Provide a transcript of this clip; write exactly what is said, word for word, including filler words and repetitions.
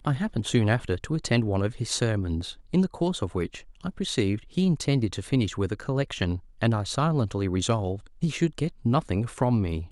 I happened soon after to attend one of his sermons, in the course of which I perceived he intended to finish with a collection, and I silently resolved he should get nothing from me.